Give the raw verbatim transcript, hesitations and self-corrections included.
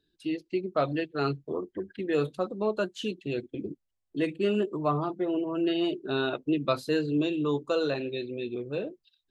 चीज थी कि पब्लिक ट्रांसपोर्ट की व्यवस्था तो बहुत अच्छी थी एक्चुअली, लेकिन वहां पे उन्होंने अ, अपनी बसेज में लोकल लैंग्वेज में जो है